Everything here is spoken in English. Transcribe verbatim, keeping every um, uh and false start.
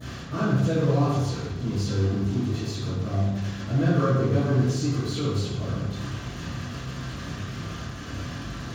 I'm a federal officer, he asserted with egotistical pride, a member of the government's Secret Service Department.